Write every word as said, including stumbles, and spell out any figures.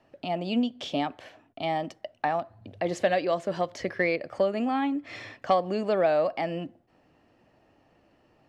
and the Unique Camp. And I, I just found out you also helped to create a clothing line called LuLaRoe, and